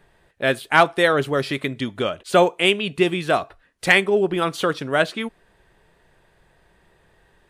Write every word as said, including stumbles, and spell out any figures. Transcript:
as out there is where she can do good. So Amy divvies up. Tangle will be on search and rescue.